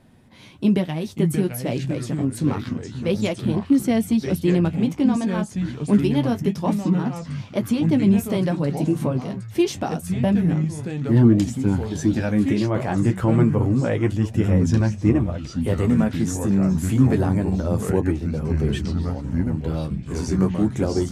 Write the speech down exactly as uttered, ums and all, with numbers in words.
im Bereich der C O zwei Speicherung zu machen. Welche Erkenntnisse er sich aus Dänemark mitgenommen hat und wen er dort getroffen hat, erzählt der Minister in der heutigen Folge. Viel Spaß beim Hören. Herr Minister, wir sind gerade in Dänemark angekommen. Warum eigentlich die Reise nach Dänemark? Ja, Dänemark ist in vielen Belangen äh, Vorbild in der Europäischen Union. Und äh, es ist immer gut, glaube ich,